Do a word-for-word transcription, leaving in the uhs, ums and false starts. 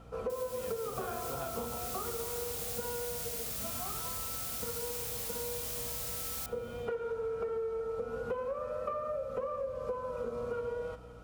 都还蛮好的。